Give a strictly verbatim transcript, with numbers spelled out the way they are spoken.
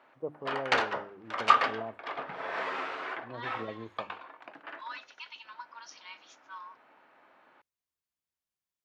Esta fue la de Interestelar. No sé si la has visto. Oye, fíjate que no me acuerdo si la he visto.